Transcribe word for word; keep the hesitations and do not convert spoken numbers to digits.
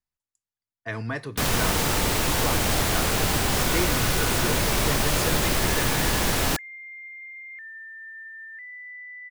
È un metodo classico in quanto si tratta di sterilizzazione tendenzialmente termica.